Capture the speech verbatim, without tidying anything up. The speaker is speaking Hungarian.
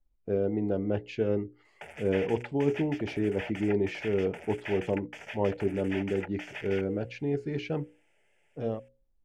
minden meccsen ott voltunk, és évekig én is ott voltam, majd hogy nem mindegyik meccsnézésem.